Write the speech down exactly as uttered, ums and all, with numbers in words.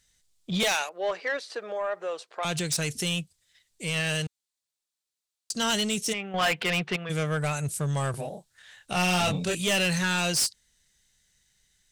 Yeah, well, here's to more of those projects, I think, and it's not anything like anything we've ever gotten from Marvel, uh, but yet it has